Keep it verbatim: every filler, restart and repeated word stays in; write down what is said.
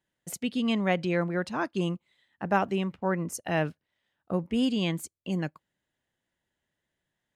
speaking in Red Deer, and we were talking about the importance of obedience in the